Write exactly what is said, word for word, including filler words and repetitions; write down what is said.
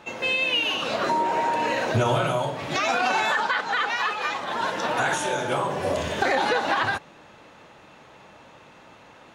No, I don't. Actually, I don't.